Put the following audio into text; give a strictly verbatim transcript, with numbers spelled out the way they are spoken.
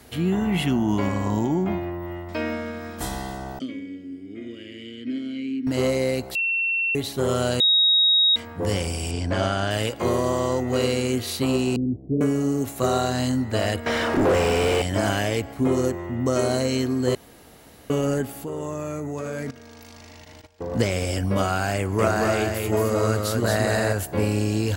usual. When I make exercise, then I always seem to find that when I put my left foot forward, then my right foot's left behind.